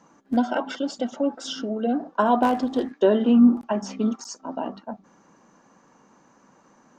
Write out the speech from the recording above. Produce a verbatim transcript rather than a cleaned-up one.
Nach Abschluss der Volksschule arbeitete Dölling als Hilfsarbeiter.